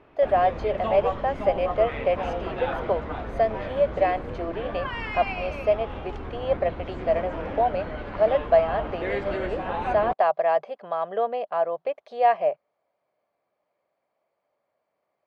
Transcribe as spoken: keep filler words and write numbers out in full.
राज्य America senator Ted Stevens को संघीय ग्रैंड जूरी ने अपने सेनेट वित्तीय प्रकटीकरण रूपों में गलत बयान देने के लिए सात आपराधिक मामलों में आरोपित किया है।